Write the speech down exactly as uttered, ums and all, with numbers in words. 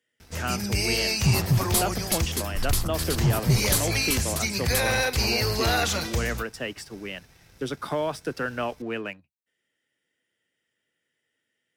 Can't win. That's the punchline. That's not the reality. Most people at some point want to do whatever it takes to win. There's a cost that they're not willing